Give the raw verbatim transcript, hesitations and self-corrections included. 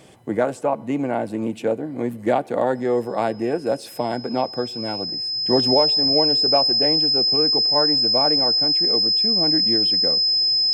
We got to stop demonizing each other. We've got to argue over ideas. That's fine, but not personalities. George Washington warned us about the dangers of the political parties dividing our country over two hundred years ago.